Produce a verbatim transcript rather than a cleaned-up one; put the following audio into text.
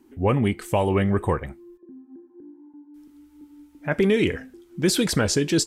One week following recording. Happy New Year! This week's message is